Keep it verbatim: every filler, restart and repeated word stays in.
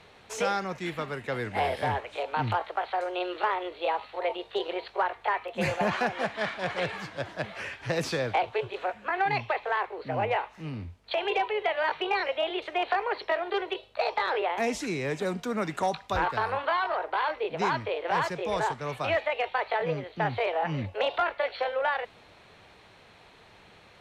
Sano tifa per capire bene. Esatto, che mi ha mm. fatto passare un'infanzia a furia di tigri squartate che io eh, certo. E quindi fa... Ma non è questa l'accusa, mm. voglio. Mm. Cioè mi devo vedere la finale dei liste dei famosi per un turno di Italia. Eh, eh sì, c'è un turno di Coppa Ma Italia. Ma fammi un favore, Baldi, vatti, eh, vatti, se posso te lo faccio. Io sai che faccio al limite mm. stasera? Mm. Mi porto il cellulare